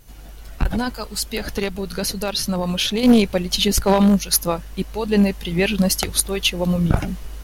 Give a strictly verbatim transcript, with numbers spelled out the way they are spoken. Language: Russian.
Однако успех требует государственного мышления и политического мужества и подлинной приверженности устойчивому миру.